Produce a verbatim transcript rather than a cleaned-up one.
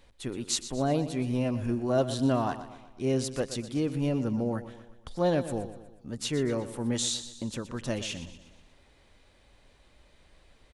To explain to him who loves not is but to give him the more plentiful material for misinterpretation.